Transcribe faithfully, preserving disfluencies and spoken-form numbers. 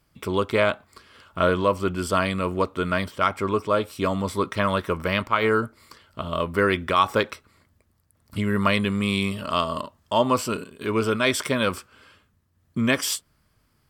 to look at. I love the design of what the Ninth Doctor looked like. He almost looked kind of like a vampire, uh, very gothic. He reminded me uh, almost, a, it was a nice kind of next